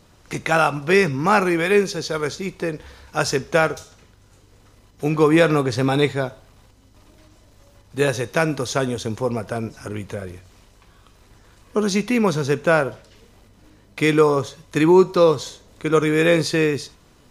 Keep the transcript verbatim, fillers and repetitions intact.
que cada vez más riverenses se resisten a aceptar un gobierno que se maneja desde hace tantos años en forma tan arbitraria. Nos resistimos a aceptar que los tributos que los riverenses